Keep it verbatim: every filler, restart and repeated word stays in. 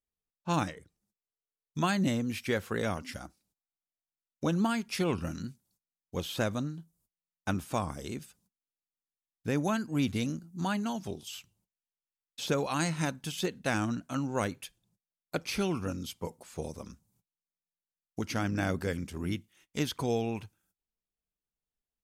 Hi, my name's Jeffrey Archer. When my children were seven and five, they weren't reading my novels, so I had to sit down and write a children's book for them, which I'm now going to read, is called